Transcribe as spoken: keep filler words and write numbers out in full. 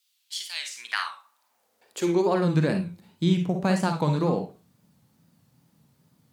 시사했습니다. 중국 언론들은 이 폭발 사건으로